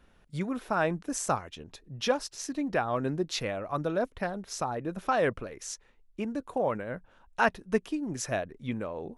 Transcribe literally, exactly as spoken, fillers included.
You will find the sergeant just sitting down in the chair on the left-hand side of the fireplace, in the corner, at the King's Head, you know."